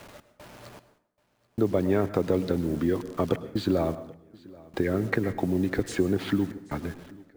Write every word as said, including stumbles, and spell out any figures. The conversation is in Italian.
Bagnata dal Danubio, a Bratislava è anche la comunicazione fluviale.